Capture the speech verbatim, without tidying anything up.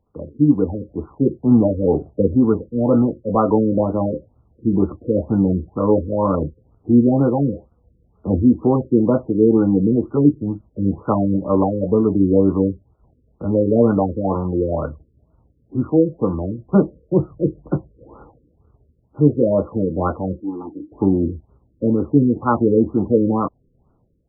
that he would have to sit in the hole, that he was adamant about going back out. He was pressing them so hard. He wanted on. And he forced the investigator and the administration and signed a liability waiver, and they let him back out in the yard. He forced them, man. His ass went back on like a fool. And as soon as population came out,